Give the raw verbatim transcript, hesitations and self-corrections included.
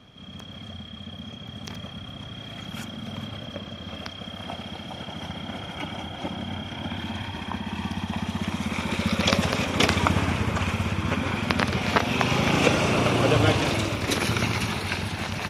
Ada macam